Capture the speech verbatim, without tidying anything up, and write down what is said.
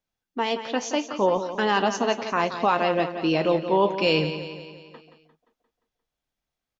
Mae eu crysau coch yn aros ar y cae chwarae rygbi ar ôl bob gêm.